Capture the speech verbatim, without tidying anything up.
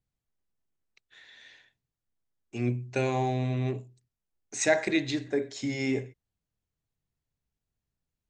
Então, você acredita que